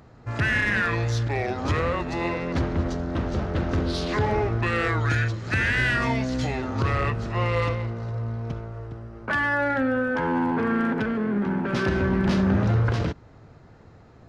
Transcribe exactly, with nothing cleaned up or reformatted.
Feels forever. Strawberry feels forever.